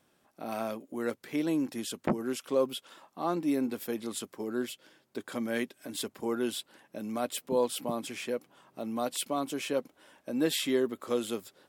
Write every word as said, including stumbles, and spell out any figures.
Uh, we're appealing to supporters clubs and the individual supporters to come out and support us in match ball sponsorship and match sponsorship. And this year, because of